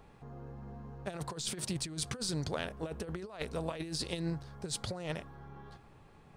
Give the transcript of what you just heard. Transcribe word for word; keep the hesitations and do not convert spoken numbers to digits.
And of course, fifty-two is prison planet. Let there be light. The light is in this planet.